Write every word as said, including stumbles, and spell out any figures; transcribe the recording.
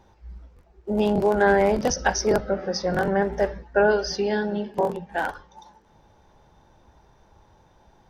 Ninguna de ellas ha sido profesionalmente producida ni publicada.